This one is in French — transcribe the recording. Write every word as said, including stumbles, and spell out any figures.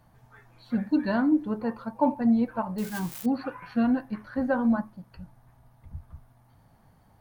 Ce boudin doit être accompagné par des vins rouges, jaunes et très aromatiques.